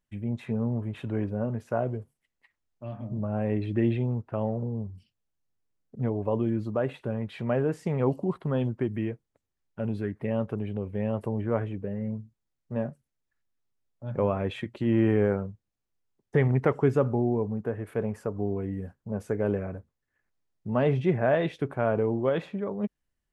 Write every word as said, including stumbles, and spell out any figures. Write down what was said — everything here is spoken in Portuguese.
vinte e um, vinte e dois anos, sabe? Aham. Mas desde então eu valorizo bastante. Mas assim, eu curto uma M P B, anos oitenta, anos noventa, um Jorge Ben, né? Eu Aham. acho que tem muita coisa boa, muita referência boa aí nessa galera. Mas de resto, cara, eu gosto de alguns